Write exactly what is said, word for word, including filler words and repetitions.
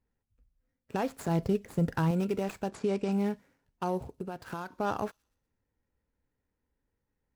Gleichzeitig sind einige der Spaziergänge auch übertragbar auf